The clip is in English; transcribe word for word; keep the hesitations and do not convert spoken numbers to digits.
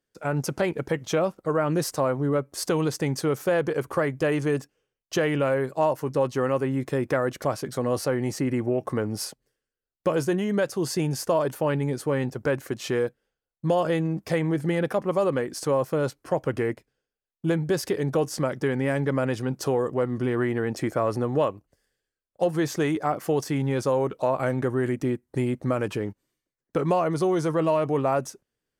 And to paint a picture, around this time, we were still listening to a fair bit of Craig David, J-Lo, Artful Dodger and other U K garage classics on our Sony C D Walkmans. But as the new metal scene started finding its way into Bedfordshire, Martin came with me and a couple of other mates to our first proper gig, Limp Bizkit and Godsmack doing the Anger Management tour at Wembley Arena in two thousand one. Obviously, at fourteen years old, our anger really did need managing. But Martin was always a reliable lad,